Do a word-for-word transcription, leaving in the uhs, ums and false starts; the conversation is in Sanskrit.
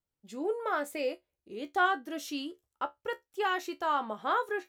जून् मासे एतादृशी अप्रत्याशिता महावृष्टिः